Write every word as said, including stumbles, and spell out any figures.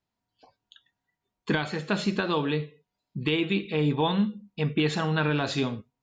Tras esta cita doble, Davey e Yvonne empiezan una relación.